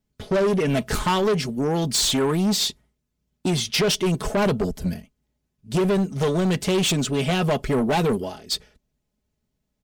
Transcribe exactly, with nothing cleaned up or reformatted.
played in the College World Series is just incredible to me, given the limitations we have up here weather-wise.